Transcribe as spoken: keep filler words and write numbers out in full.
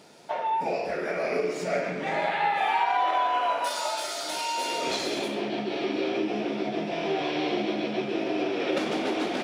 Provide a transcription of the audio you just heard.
For the revolution!